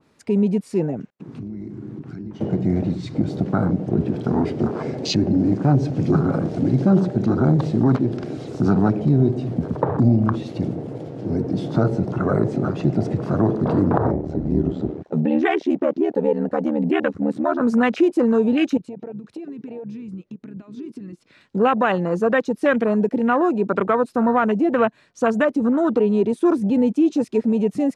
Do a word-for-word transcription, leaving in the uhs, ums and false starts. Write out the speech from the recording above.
медицины. Мы, конечно, категорически выступаем против того, что сегодня американцы предлагают. Американцы предлагают сегодня заблокировать иммунную систему. В этой ситуации открывается вообще, так сказать, воронка для инфекций, вирусов. В ближайшие пять лет, уверен академик Дедов, мы сможем значительно увеличить и продуктивный период жизни, и продолжительность. Глобальная задача Центра эндокринологии под руководством Ивана Дедова – создать внутренний ресурс генетических медицинских